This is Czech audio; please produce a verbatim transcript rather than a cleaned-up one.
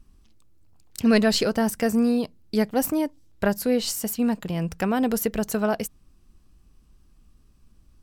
Moje další otázka zní, jak vlastně pracuješ se svýma klientkama, nebo jsi pracovala i